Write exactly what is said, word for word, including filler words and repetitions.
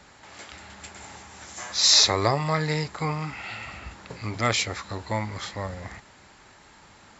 салам алейкум. Дача в каком условии?